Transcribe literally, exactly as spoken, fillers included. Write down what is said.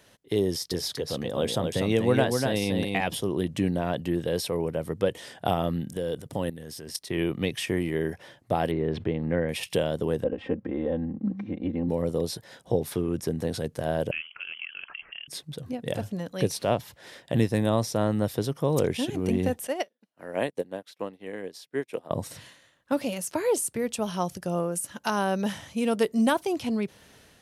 is despicable or something. something. Yeah, we're not, we're not saying, saying absolutely do not do this or whatever, but um, the the point is is to make sure your body is being nourished uh, the way that it should be, and mm-hmm. eating more of those whole foods and things like that. So, yep, yeah, definitely. Good stuff. Anything else on the physical, or should we? I think we... that's it. All right. The next one here is spiritual health. Okay. As far as spiritual health goes, um, you know, that nothing can replace